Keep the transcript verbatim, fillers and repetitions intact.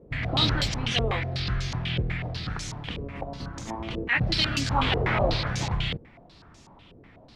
Combat resolved. Activating combat mode.